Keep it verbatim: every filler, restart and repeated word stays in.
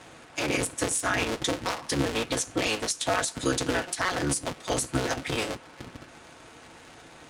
It is designed to optimally display the star's particular talents or personal appeal.